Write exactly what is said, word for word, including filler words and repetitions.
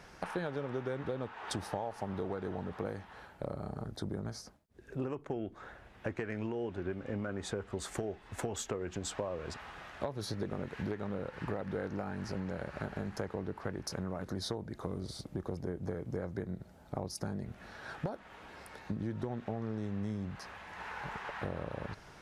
I think at the end of the day, they're not too far from the way they want to play, uh, to be honest. Liverpool are getting lauded in, in many circles for, for Sturridge and Suarez. Obviously they're going to they're going to grab the headlines and uh, and take all the credits, and rightly so, because because they, they they have been outstanding. But you don't only need uh,